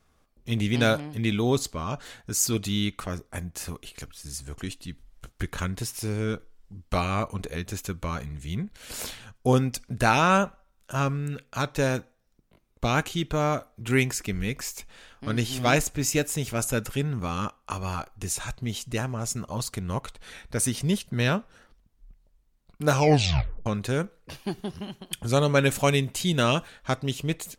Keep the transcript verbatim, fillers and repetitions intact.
In die Wiener, mhm. in die Losbar. Das ist so die, quasi, so, ich glaube, das ist wirklich die bekannteste Bar und älteste Bar in Wien. Und da ähm, hat der Barkeeper Drinks gemixt. Und mhm. ich weiß bis jetzt nicht, was da drin war, aber das hat mich dermaßen ausgenockt, dass ich nicht mehr nach Hause konnte, sondern meine Freundin Tina hat mich mit